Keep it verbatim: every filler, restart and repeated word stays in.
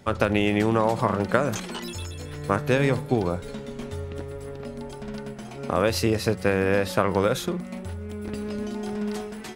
Mata ni, ni una hoja arrancada. Materia oscura. A ver si ese te es algo de eso.